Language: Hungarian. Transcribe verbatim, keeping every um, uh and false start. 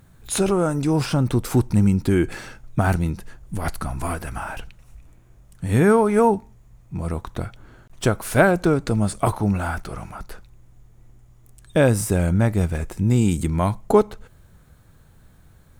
Ször olyan gyorsan tud futni, mint ő, mármint Vatkan Valdemár. Jó, jó, morogta, csak feltöltöm az akkumulátoromat. Ezzel megevett négy makkot,